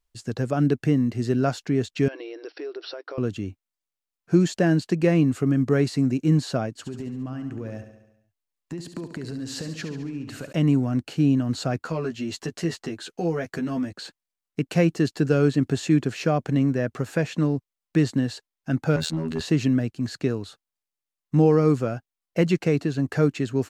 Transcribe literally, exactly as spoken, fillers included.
that have underpinned his illustrious journey in the field of psychology. Who stands to gain from embracing the insights within Mindware? This book is an essential read for anyone keen on psychology, statistics, or economics. It caters to those in pursuit of sharpening their professional, business, and personal decision-making skills. Moreover, educators and coaches will